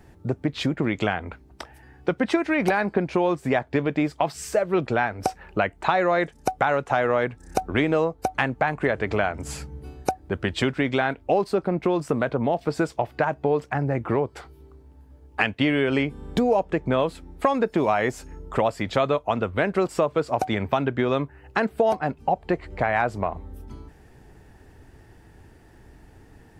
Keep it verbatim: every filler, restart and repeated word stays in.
the pituitary gland. The pituitary gland controls the activities of several glands like thyroid, parathyroid, renal, and pancreatic glands. The pituitary gland also controls the metamorphosis of tadpoles and their growth. Anteriorly, two optic nerves from the two eyes cross each other on the ventral surface of the infundibulum and form an optic chiasma.